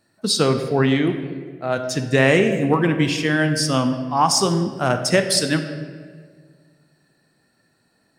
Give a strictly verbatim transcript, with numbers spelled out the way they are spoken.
episode for you uh, today, and we're going to be sharing some awesome uh, tips and information